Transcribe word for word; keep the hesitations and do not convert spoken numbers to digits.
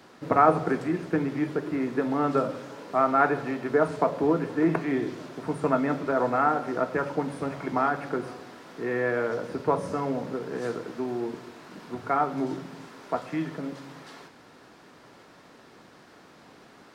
O prazo previsto, tendo em vista que demanda a análise de diversos fatores, desde o funcionamento da aeronave até as condições climáticas, é, situação é, do, do caso fatídica, né?